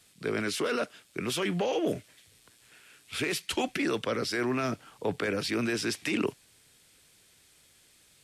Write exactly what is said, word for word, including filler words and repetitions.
de Venezuela, que no soy bobo, soy estúpido para hacer una operación de ese estilo.